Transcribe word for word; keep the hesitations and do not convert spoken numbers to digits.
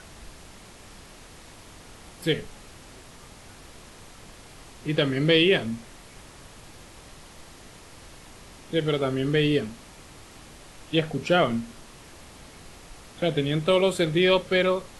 Sí. Y también veían. Sí, pero también veían. Y escuchaban. O sea, tenían todos los sentidos, pero